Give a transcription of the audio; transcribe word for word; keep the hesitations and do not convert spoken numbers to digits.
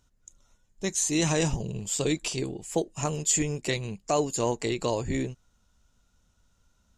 的士喺洪水橋福亨村徑兜咗幾個圈